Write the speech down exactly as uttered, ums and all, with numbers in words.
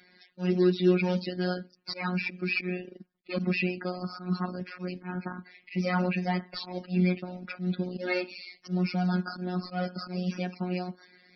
所以我有时候觉得这样是不是也不是一个很好的处理办法，实际上我是在逃避那种冲突，因为怎么说呢，可能和和一些朋友